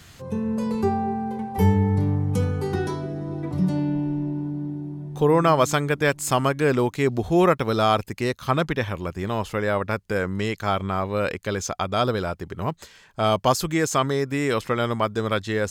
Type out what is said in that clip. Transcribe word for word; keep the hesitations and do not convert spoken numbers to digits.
Corona වසංගතයත් සමග ලෝකයේ බොහෝ රටවල ආර්ථිකය කනපිට හැරලා තියෙනවා. ඕස්ට්‍රේලියාවටත් මේ කාරණාව එක ලෙස අදාළ වෙලා තිබෙනවා. පසුගිය සමයේදී ඕස්ට්‍රේලියානු මධ්‍යම රජය